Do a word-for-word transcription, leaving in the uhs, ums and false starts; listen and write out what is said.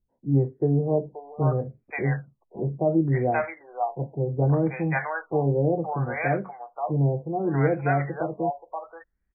Y este hijo tiene esta habilidad, porque ya no es un poder como tal, sino es una habilidad ya que parte